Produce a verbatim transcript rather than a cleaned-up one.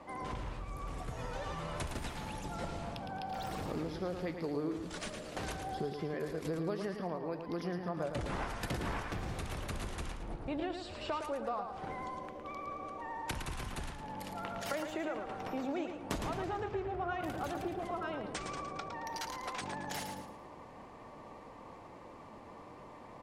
I'm just gonna take the loot. So his teammate, they're legendary combat, legendary combat. He just shockwaved off. Frank, shoot him. He's weak. Oh, there's other people behind. Other people behind.